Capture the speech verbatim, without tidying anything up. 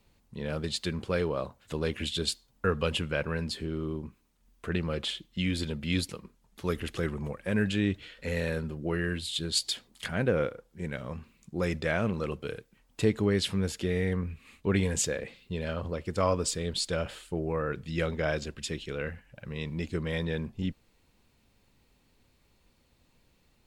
You know, they just didn't play well. The Lakers just are a bunch of veterans who pretty much use and abuse them. The Lakers played with more energy, and the Warriors just kind of, you know, laid down a little bit. Takeaways from this game, what are you going to say? You know, like it's all the same stuff for the young guys in particular. I mean, Nico Mannion, he